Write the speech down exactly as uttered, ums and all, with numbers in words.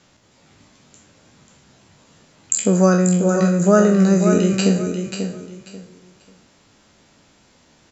валим валим валим на велике